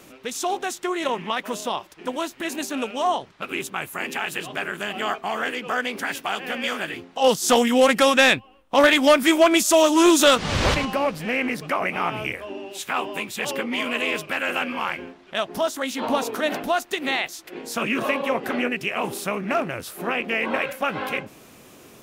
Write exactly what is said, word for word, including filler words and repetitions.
They sold their studio to Microsoft, the worst business in the world. At least my franchise is better than your already burning trash pile community. Oh, so you want to go then? Already one v one me, so a loser! What in God's name is going on here? Scout thinks his community is better than mine. Hell, plus Reishi, plus cringe, plus didn't ask. So you think your community also known as Friday Night Fun, kid?